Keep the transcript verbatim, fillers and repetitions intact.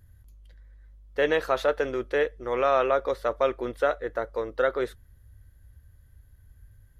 Denek jasaten dute nola halako zapalkuntza eta kontrako hizkuntza.